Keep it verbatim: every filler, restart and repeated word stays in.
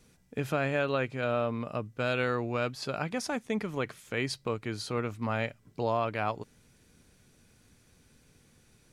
If I had like um, a better website, I guess I think of like Facebook as sort of my blog outlet.